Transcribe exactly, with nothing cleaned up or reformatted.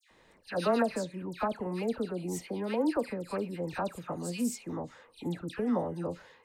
La donna che ha sviluppato un metodo di insegnamento che è poi diventato famosissimo in tutto il mondo